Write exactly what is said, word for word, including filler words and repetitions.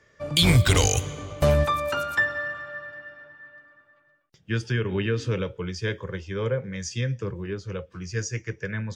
Incro. Yo estoy orgulloso de la policía de Corregidora, me siento orgulloso de la policía, sé que tenemos